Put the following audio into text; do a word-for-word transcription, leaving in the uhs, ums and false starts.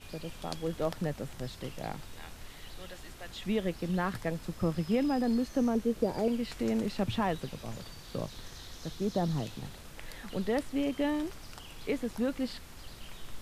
Das war wohl doch nicht das Richtige. Ja. So, das ist dann schwierig im Nachgang zu korrigieren, weil dann müsste man sich ja eingestehen, ich habe Scheiße gebaut. So, das geht dann halt nicht. Und deswegen ist es wirklich